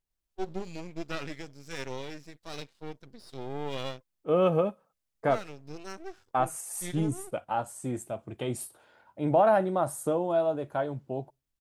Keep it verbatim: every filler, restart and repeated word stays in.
todo mundo da Liga dos Heróis e fala que foi outra pessoa. Aham. Uhum. Cara, mano, do nada. Assista, assista, porque é isso. Embora a animação ela decaia um pouco